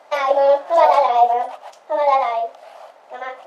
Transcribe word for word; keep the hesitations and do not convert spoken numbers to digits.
Sono la live, sono la live.